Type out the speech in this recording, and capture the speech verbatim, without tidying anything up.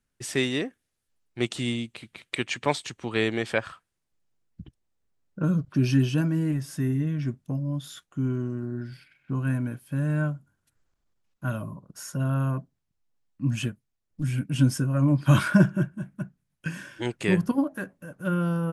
essayer, mais qui, que, que tu penses que tu pourrais aimer faire? Euh, que j'ai jamais essayé, je pense que j'aurais aimé faire. Alors, ça, j'ai- je, je ne sais vraiment pas. Ok. Pourtant, euh, euh,